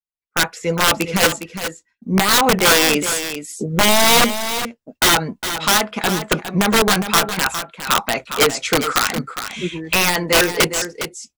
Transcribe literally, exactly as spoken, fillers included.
practicing law, because because nowadays law um, podcast the number one podcast topic is true crime, mm-hmm. and there's it's it's